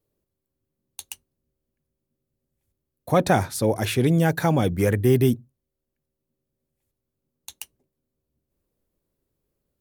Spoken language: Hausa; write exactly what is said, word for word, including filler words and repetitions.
Kwata sau ashirin ya kama biyar daidai.